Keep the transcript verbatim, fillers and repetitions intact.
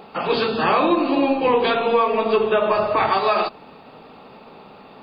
Aku setahun mengumpulkan uang untuk dapat pahala